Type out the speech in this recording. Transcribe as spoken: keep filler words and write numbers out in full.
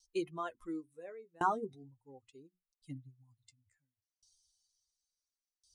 It might prove very valuable, McGrorty, Kennedy wanted to encourage.